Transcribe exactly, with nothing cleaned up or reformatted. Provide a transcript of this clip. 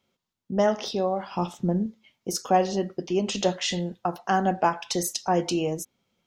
Melchior Hoffman is credited with the introduction of Anabaptist ideas.